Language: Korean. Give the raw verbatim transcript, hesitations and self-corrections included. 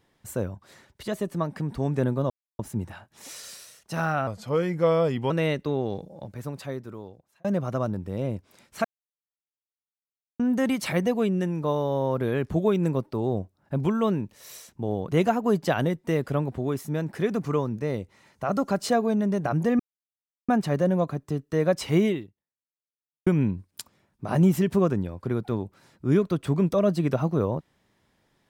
했어요. 피자 세트만큼 도움되는 건 없습니다. 자, 저희가 이번에 또 배송 차이드로 사연을 받아봤는데 사람들이 잘 되고 있는 거를 보고 있는 것도 물론 뭐 내가 하고 있지 않을 때 그런 거 보고 있으면 그래도 부러운데 나도 같이 하고 있는데 남들만 잘 되는 것 같을 때가 제일 좀 많이 슬프거든요. 그리고 또 의욕도 조금 떨어지기도 하고요.